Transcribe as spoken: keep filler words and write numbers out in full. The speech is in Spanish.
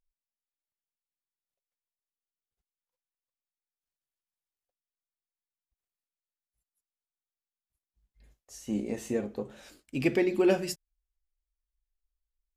Sí, es cierto. ¿Y qué película has visto?